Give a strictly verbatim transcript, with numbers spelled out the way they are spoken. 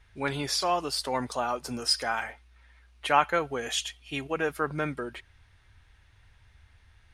When he saw the storm clouds in the sky, Jaka wished he would have remembered